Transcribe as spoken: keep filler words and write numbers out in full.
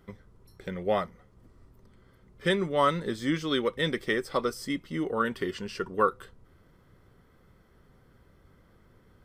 pin one. Pin one is usually what indicates how the C P U orientation should work.